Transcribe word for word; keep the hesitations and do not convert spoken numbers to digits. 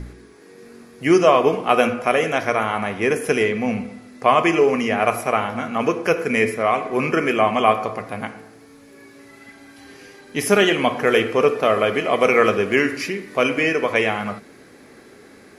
யூதாவும் அதன் தலைநகரான எருசலேமும் பாபிலோனிய அரசரான நபுக்கத்நேசரால் ஒன்றுமில்லாமல் ஆக்கப்பட்டன. இஸ்ரேல் மக்களை பொறுத்த அளவில் அவர்களது வீழ்ச்சி பல்வேறு வகையான